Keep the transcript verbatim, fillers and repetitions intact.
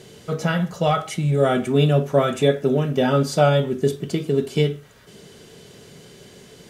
Time clock to your Arduino project. The one downside with this particular kit